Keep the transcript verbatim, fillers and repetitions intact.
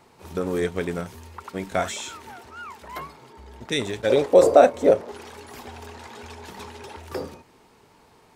dando erro ali na, no encaixe. Entendi. Quero encostar aqui, ó.